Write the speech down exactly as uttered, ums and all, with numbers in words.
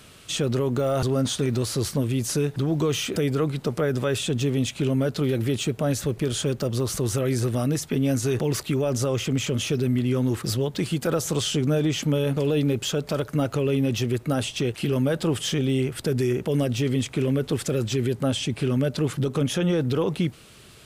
Droga z Łęcznej do Sosnowicy. Długość tej drogi to prawie dwadzieścia dziewięć kilometrów. Jak wiecie Państwo, pierwszy etap został zrealizowany z pieniędzy Polski Ład za osiemdziesiąt siedem milionów złotych i teraz rozstrzygnęliśmy kolejny przetarg na kolejne dziewiętnaście kilometrów, czyli wtedy ponad dziewięć kilometrów, teraz dziewiętnaście kilometrów. Dokończenie drogi